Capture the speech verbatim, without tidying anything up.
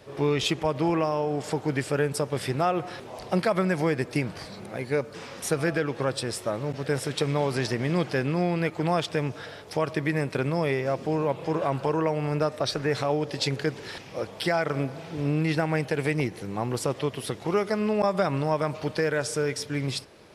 Și Padul au făcut diferența pe final. Încă avem nevoie de timp. Adică se vede lucrul acesta. Nu putem să zicem nouăzeci de minute. Nu ne cunoaștem foarte bine între noi. Apur, apur, am părut la un moment dat așa de haotici încât chiar nici n-am mai intervenit. Am lăsat totul să cură, că nu aveam, nu aveam puterea să explic niște